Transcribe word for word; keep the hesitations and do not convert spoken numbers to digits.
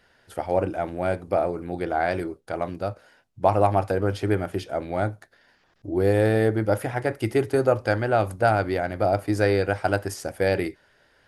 في حوار الامواج بقى والموج العالي والكلام ده. البحر الاحمر تقريبا شبه ما فيش امواج. وبيبقى في حاجات كتير تقدر تعملها في دهب، يعني بقى في زي رحلات السفاري.